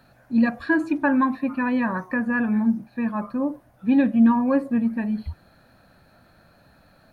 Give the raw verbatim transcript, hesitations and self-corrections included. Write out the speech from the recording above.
Il a principalement fait carrière à Casale Monferrato, ville du nord-ouest de l'Italie.